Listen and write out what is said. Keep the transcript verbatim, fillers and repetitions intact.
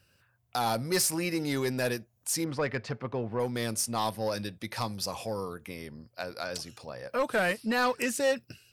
uh, misleading you in that it seems like a typical romance novel and it becomes a horror game as, as you play it. Okay. Now, is it...